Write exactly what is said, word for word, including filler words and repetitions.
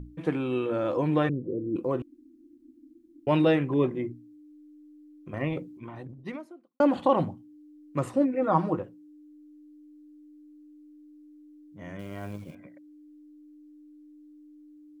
الاونلاين الاونلاين جول دي، ما هي ما هي دي مثلا تقنيه محترمه، مفهوم ليه معموله. يعني يعني